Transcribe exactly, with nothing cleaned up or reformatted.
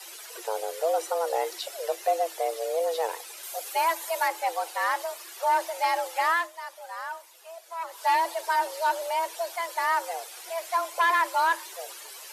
Deputada Dona Salabete, do P D T de Minas Gerais. O texto que vai ser votado considera o gás natural importante para o desenvolvimento sustentável. Esse é um paradoxo.